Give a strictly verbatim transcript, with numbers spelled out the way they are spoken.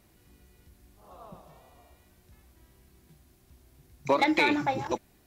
Ilan taon na kayo?